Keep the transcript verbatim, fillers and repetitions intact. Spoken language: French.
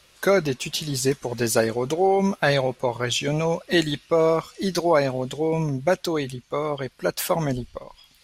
code est utilisé pour des aérodromes, aéroports régionaux, héliports, hydro-aérodromes, bateaux héliports et plateformes héliports.